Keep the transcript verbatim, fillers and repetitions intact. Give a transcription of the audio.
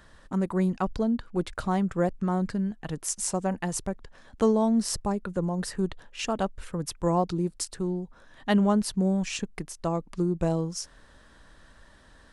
On the green upland, which climbed Red Mountain at its southern aspect, the long spike of the monk's hood shot up from its broad-leaved stool, and once more shook its dark blue bells.